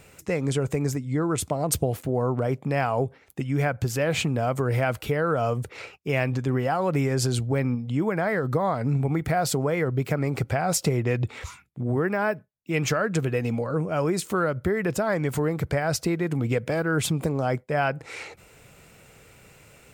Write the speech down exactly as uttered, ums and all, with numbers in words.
things are things that you're responsible for right now, that you have possession of or have care of. And the reality is, is when you and I are gone, when we pass away or become incapacitated, we're not in charge of it anymore, at least for a period of time. If we're incapacitated and we get better or something like that,